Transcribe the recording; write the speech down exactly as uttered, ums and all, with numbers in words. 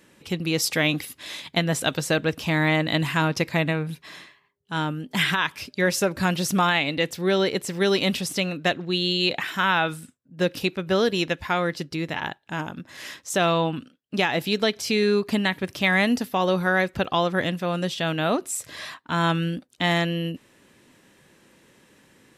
can be a strength in this episode with Karen, and how to kind of um, hack your subconscious mind. It's really, it's really interesting that we have the capability, the power to do that. Um, so yeah, if you'd like to connect with Karen, to follow her, I've put all of her info in the show notes. Um, and